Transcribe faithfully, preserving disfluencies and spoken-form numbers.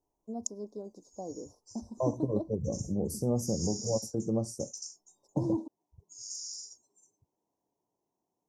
その続きを聞きたいです。あ、そうだそうだ。もうすいません。僕も忘れてました。